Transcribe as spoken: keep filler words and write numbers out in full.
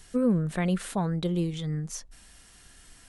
room for any fond delusions.